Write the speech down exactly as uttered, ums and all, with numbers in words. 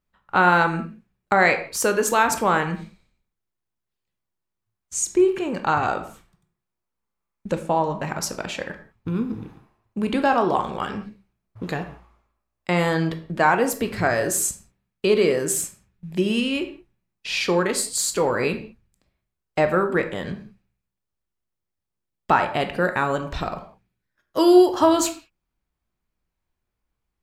Um, all right, so this last one. Speaking of the fall of the House of Usher, mm. we do got a long one. Okay. And that is because it is the shortest story ever written by Edgar Allan Poe. Oh, host.